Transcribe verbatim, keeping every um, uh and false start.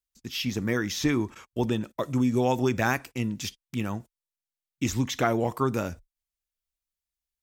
that she's a Mary Sue. Well, then do we go all the way back and just, you know, is Luke Skywalker the